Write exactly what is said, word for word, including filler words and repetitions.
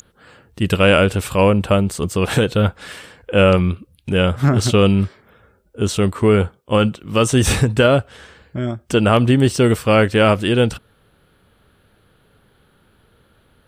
die drei alte Frauen tanzt und so weiter. Ähm, ja, ist schon, ist schon cool. Und was ich da, ja. dann haben die mich so gefragt, ja, habt ihr denn